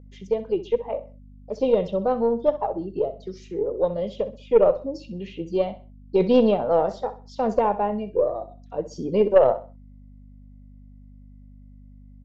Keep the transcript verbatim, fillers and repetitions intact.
时间可以支配。而且远程办公最好的一点就是我们省去了通勤的时间，也避免了上上下班那个呃挤那个